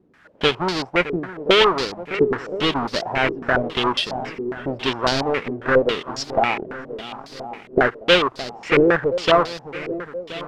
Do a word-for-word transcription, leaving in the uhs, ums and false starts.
So he was looking forward to the city that has a foundation, whose designer and builder is God. By faith, Sarah herself